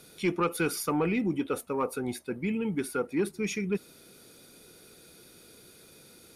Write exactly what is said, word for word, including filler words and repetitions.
процесс в Сомали будет оставаться нестабильным без соответствующих достижений.